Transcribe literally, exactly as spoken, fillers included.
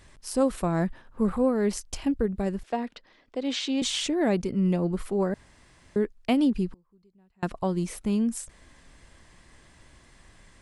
So far, her horror is tempered by the fact that as she is sure I didn't know before, or any people who did not have all these things.